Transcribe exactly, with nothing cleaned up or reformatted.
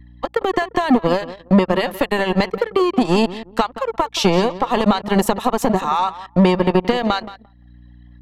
මතබදත් අනුව මෙවර ෆෙඩරල් මැතිවරණයේදී කම්කරු පක්ෂය පහළ මන්ත්‍රණ සභාව සඳහා මේ වන විට